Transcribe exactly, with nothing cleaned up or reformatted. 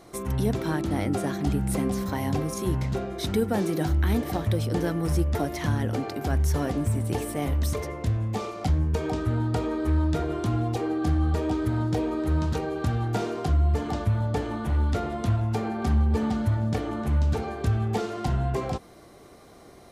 Ihr Partner in Sachen lizenzfreier Musik. Stöbern Sie doch einfach durch unser Musikportal und überzeugen Sie sich selbst.